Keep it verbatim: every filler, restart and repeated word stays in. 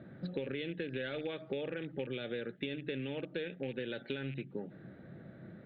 Las corrientes de agua corren por la vertiente norte o del Atlántico.